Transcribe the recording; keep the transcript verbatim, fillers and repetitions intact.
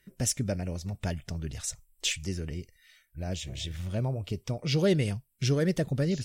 parce que bah malheureusement pas le temps de lire ça. Je suis désolé. Là, je, j'ai vraiment manqué de temps. J'aurais aimé, hein. J'aurais aimé t'accompagner parce